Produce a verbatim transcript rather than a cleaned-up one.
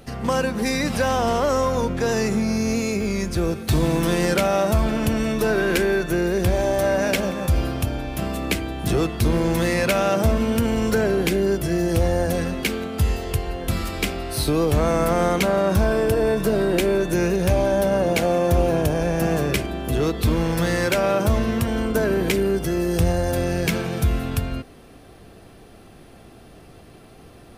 मर भी जाऊं कहीं जो तू मेरा हमदर्द है, जो तू मेरा हमदर्द है। सुहाना हर दर्द है जो तू मेरा हमदर्द है।